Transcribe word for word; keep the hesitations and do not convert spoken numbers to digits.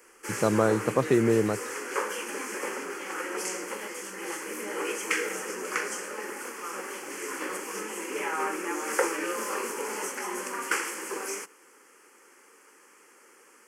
Il t'a pas fait aimer les maths.